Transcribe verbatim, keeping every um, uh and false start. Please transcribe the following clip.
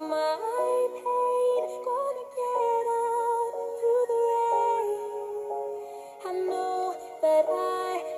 my pain, gonna get on through the rain. I know that I